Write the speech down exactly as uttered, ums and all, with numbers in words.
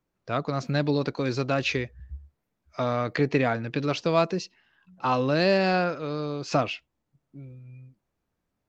Так, у нас не було такої задачі е, критеріально підлаштуватись. Але, е, Саш,